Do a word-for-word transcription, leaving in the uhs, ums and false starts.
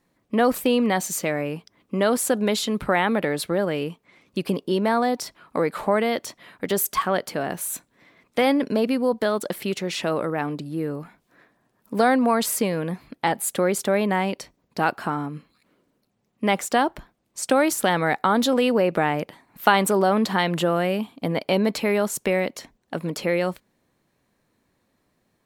No theme necessary. No submission parameters, really. You can email it or record it or just tell it to us. Then maybe we'll build a future show around you. Learn more soon at story story night dot com. Next up, story slammer Anjali Waybright finds alone time joy in the immaterial spirit of material